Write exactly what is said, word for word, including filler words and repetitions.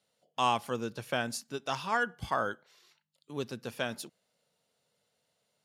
uh, for the defense. The, the hard part with the defense